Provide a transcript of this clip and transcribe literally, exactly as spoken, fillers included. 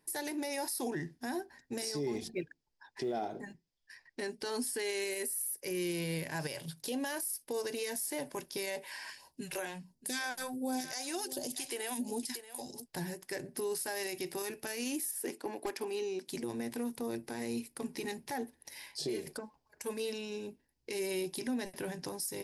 sales medio azul, ¿ah? Medio Sí, congelado. claro. Entonces, eh, a ver, ¿qué más podría ser? Porque Rancagua, hay otra, es que tenemos muchas costas. Ca- Tú sabes de que todo el país es como cuatro mil kilómetros, todo el país continental, es Sí, como cuatro mil eh, kilómetros, entonces